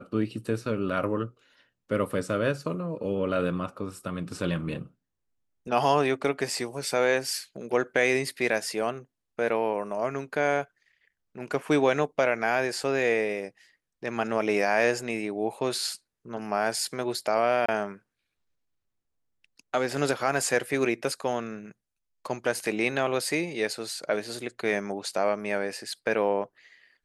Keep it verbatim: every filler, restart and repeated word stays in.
tú dijiste eso del árbol, pero ¿fue esa vez solo o las demás cosas también te salían bien? No, yo creo que sí fue, sabes, un golpe ahí de inspiración, pero no, nunca, nunca fui bueno para nada de eso de, de manualidades ni dibujos, nomás me gustaba, a veces nos dejaban hacer figuritas con, con plastilina o algo así, y eso es a veces lo que me gustaba a mí a veces, pero